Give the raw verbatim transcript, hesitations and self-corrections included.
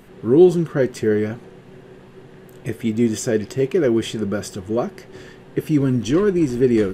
Rules and criteria. If you do decide to take it, I wish you the best of luck. If you enjoy these videos,